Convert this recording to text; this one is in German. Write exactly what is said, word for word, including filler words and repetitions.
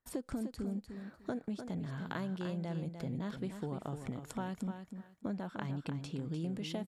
kundtun und mich danach eingehender mit den nach wie vor offenen Fragen und auch einigen Theorien beschäftigen